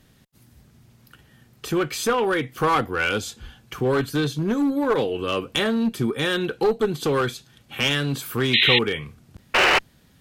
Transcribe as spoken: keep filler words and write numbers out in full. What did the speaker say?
To accelerate progress towards this new world of end-to-end open source hands-free coding.